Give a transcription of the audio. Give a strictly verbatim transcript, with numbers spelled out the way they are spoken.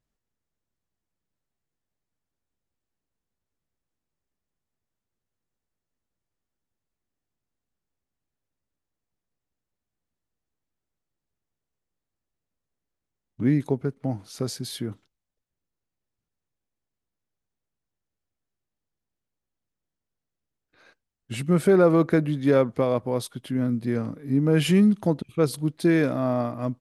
Oui, complètement, ça c'est sûr. Je me fais l'avocat du diable par rapport à ce que tu viens de dire. Imagine qu'on te fasse goûter un, un